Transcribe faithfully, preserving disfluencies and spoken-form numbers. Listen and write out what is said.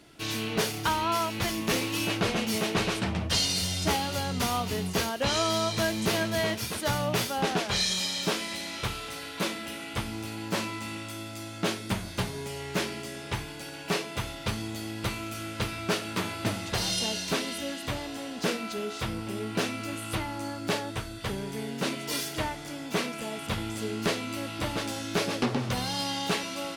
She was off and breathing his. Tell him all that's not over till it's over. Tries like Jesus, lemon, ginger, sugar in December. Curing these distracting views as mixing in the blender.